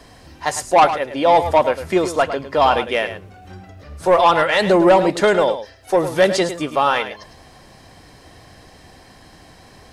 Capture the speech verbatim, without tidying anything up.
has sparked and the All-Father feels like a god again. For honor and the realm eternal, for vengeance divine,